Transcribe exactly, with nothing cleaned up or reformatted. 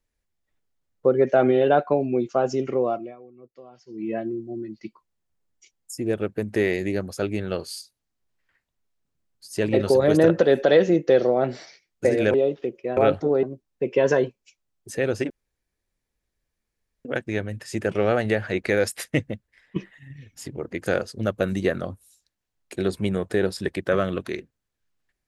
porque también era como muy fácil robarle a uno toda su vida en un momentico. Si de repente, digamos, alguien los, si alguien Te los cogen secuestra, entre tres y te roban, sí, te le roban y te quedan roban tú, ahí, te quedas ahí. cero, sí, prácticamente, si te robaban ya, ahí quedaste. Sí, porque claro, una pandilla, ¿no? Que los minuteros le quitaban lo que,